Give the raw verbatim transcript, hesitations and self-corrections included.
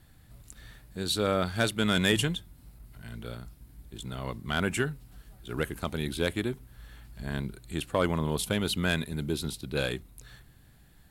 is, uh, has been an agent and uh, is now a manager. He's a record company executive, and he's probably one of the most famous men in the business today.